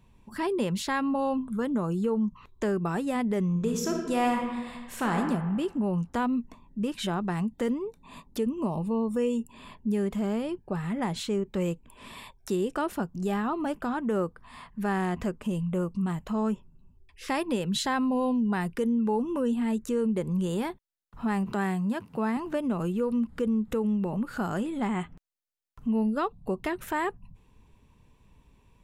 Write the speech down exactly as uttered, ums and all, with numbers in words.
Khái niệm sa môn với nội dung từ bỏ gia đình đi xuất gia, phải nhận biết nguồn tâm, biết rõ bản tính, chứng ngộ vô vi, như thế quả là siêu tuyệt. Chỉ có Phật giáo mới có được và thực hiện được mà thôi. Khái niệm sa môn mà Kinh bốn mươi hai chương định nghĩa hoàn toàn nhất quán với nội dung Kinh Trung Bổn Khởi là nguồn gốc của các pháp.